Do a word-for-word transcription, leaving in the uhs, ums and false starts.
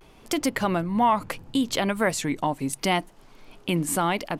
to come and mark each anniversary of his death inside a